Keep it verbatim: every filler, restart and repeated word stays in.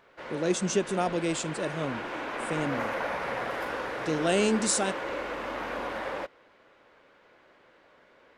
relationships and obligations at home, family, delaying discipleship.